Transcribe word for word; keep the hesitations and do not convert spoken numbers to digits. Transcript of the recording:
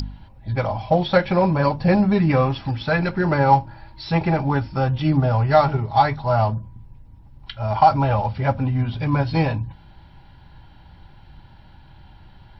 He's got a whole section on mail, ten videos from setting up your mail, syncing it with uh, Gmail, Yahoo, iCloud, uh, Hotmail, if you happen to use M S N.